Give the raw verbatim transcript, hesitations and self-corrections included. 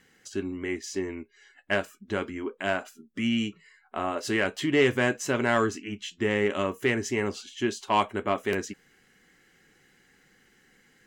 Mason F W F B. Uh, so yeah, two-day event, seven hours each day of fantasy analysts just talking about fantasy